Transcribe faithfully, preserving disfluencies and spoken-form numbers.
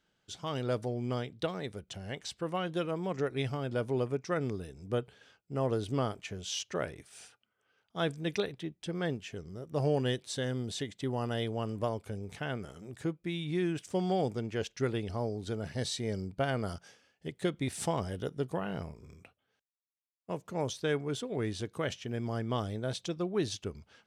High-level night dive attacks provided a moderately high level of adrenaline, but not as much as strafe. I've neglected to mention that the Hornet's M sixty-one A one Vulcan cannon could be used for more than just drilling holes in a Hessian banner. It could be fired at the ground. Of course, there was always a question in my mind as to the wisdom,